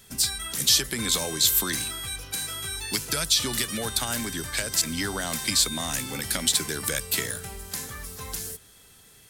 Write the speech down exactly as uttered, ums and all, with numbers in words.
and shipping is always free. With Dutch, you'll get more time with your pets and year-round peace of mind when it comes to their vet care.